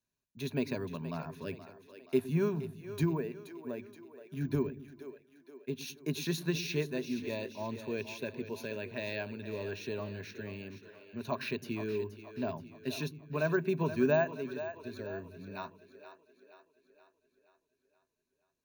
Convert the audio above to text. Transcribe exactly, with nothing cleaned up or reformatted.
Just makes everyone laugh. Like, if you do it, like, you do it. It's it's just the shit that you get on Twitch that people say like, "Hey, I'm gonna do all this shit on your stream. I'm gonna talk shit to you." No, it's just whenever people do that, they just deserve not